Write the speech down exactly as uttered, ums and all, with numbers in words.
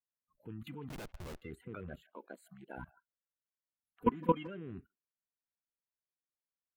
혼지본지 같은 것들이 생각나실 것 같습니다. 도리도리는